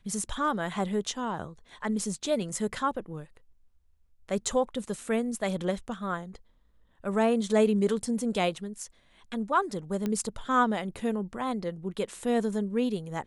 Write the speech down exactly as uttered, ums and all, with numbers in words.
Missus Palmer had her child, and Missus Jennings her carpet work. They talked of the friends they had left behind, arranged Lady Middleton's engagements, and wondered whether Mister Palmer and Colonel Brandon would get further than reading that